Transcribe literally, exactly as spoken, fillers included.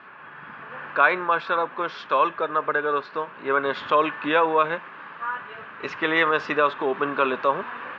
KineMaster आपको install करना पड़ेगा दोस्तों। ये मैंने इंस्टॉल किया हुआ है। इसके लिए मैं सीधा उसको ओपन कर लेता हूँ।